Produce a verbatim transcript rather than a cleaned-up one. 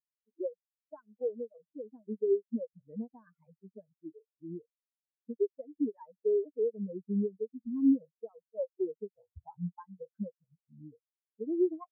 有上过那种线上一对一课程的，那当然还是算是有经验。可是整体来说，我所谓的没经验，就是他没有教授过这种团班的课程经验，也就是他